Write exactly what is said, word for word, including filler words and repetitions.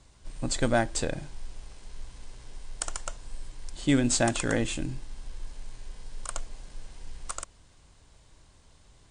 let's go back to hue and saturation.